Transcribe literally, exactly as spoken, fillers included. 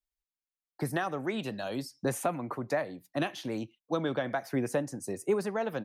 Because now the reader knows there's someone called Dave. And actually, when we were going back through the sentences, it was irrelevant.